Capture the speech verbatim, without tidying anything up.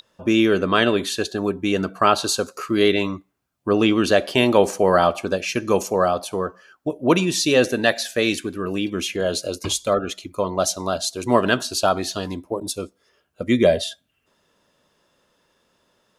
B or the minor league system would be in the process of creating relievers that can go four outs or that should go four outs? Or what, what do you see as the next phase with relievers here as, as the starters keep going less and less? There's more of an emphasis, obviously, on the importance of, of you guys.